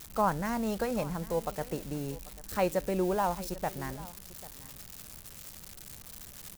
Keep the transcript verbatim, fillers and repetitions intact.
ก่อนหน้านี้ก็เห็นทำตัวปกติดีใครจะไปรู้เราคิดแบบนั้น